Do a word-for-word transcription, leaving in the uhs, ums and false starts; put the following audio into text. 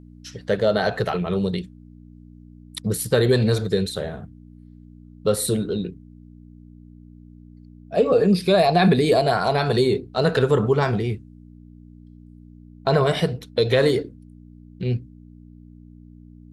مش محتاج انا اكد على المعلومه دي. بس تقريبا الناس بتنسى يعني. بس ال... ال... ايوه، ايه المشكله يعني؟ اعمل ايه؟ انا انا اعمل ايه؟ انا كليفربول اعمل ايه؟ انا واحد جالي. مم.